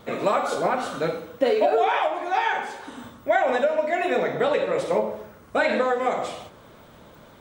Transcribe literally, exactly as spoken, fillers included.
Lots, lots. The... There you oh, go. Wow, look at that! Well, they don't look anything like Billy Crystal. Thank you very much.